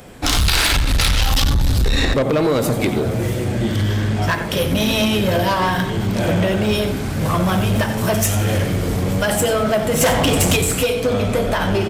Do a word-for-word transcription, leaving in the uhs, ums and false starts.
Berapa lama sakit tu? Sakit ni ialah benda ni Mama ni tak rasa. Masa orang kata sakit sikit-sikit tu kita tak ambil